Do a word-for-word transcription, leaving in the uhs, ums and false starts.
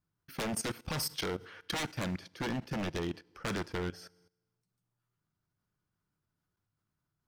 defensive posture to attempt to intimidate predators.